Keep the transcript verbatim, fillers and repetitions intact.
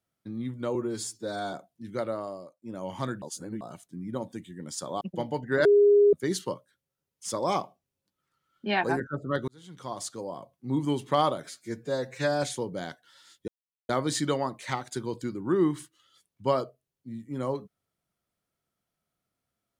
and you've noticed that you've got a, you know, a hundred left and you don't think you're going to sell out, bump up your ad on Facebook, sell out. Yeah. Let your customer acquisition costs go up, move those products, get that cash flow back. You obviously don't want C A C to go through the roof, but you, you know,